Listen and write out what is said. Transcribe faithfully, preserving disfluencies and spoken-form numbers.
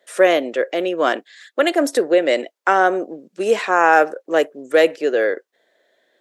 friend or anyone. When it comes to women, um, we have like regular